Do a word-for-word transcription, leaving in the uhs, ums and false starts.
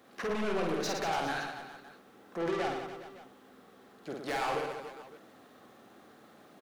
พรุ่งนี้เป็นวันหยุดราชการนะรู้หรือยังหยุดยาวเลย